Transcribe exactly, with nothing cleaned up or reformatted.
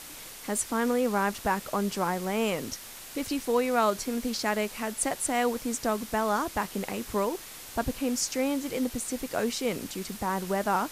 has finally arrived back on dry land. fifty-four-year-old Timothy Shattuck had set sail with his dog Bella back in April, but became stranded in the Pacific Ocean due to bad weather